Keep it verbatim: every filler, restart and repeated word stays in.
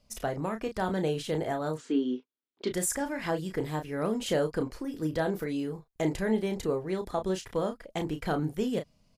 by Market Domination L L C. To discover how you can have your own show completely done for you and turn it into a real published book and become the